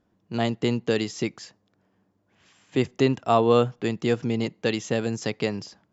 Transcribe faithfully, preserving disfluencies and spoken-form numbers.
nineteen thirty six, fifteenth hour twentieth minute thirty seven seconds.